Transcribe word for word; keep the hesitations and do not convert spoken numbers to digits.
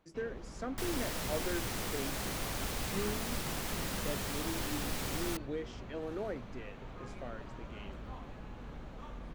Is there something that other states do that maybe you, you wish Illinois did as far as the game?